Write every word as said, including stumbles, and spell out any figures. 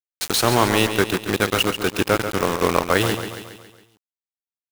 sama meetodit, mida kasutati Tartu laulu Lavain,